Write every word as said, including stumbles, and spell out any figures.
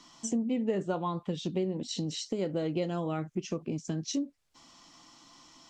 Bir dezavantajı benim için işte ya da genel olarak birçok insan için